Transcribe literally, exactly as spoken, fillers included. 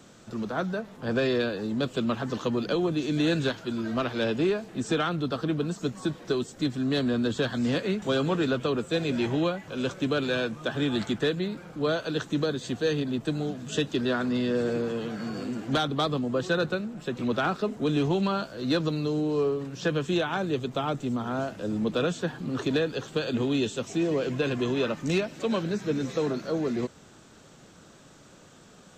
المتعدة هذا يمثل مرحلة القبول الأولي، اللي ينجح في المرحلة هذه يصير عنده تقريبا نسبة ستة وستين بالمئة من النجاح النهائي، ويمر إلى الدور الثاني اللي هو الاختبار التحرير الكتابي والاختبار الشفاهي اللي يتم بشكل يعني بعد بعضها مباشرة بشكل متعاقب، واللي هما يضمنوا شفافية عالية في التعاطي مع المترشح من خلال إخفاء الهوية الشخصية وإبدالها بهوية رقمية. ثم بالنسبة للدور الأول اللي هو